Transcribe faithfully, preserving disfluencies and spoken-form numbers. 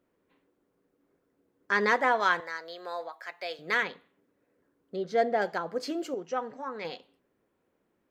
あなたは何も分かっていない。你真的搞不清楚状况诶。